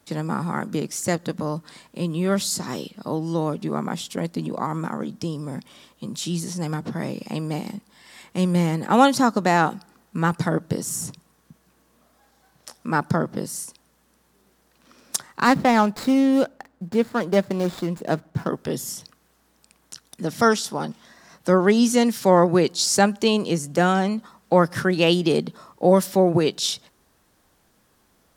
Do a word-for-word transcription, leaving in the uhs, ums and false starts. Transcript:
of my heart be acceptable in your sight. Oh, Lord, you are my strength and you are my redeemer. In Jesus' name I pray. Amen. Amen. I want to talk about my purpose. My purpose. I found two different definitions of purpose. The first one, the reason for which something is done or created or for which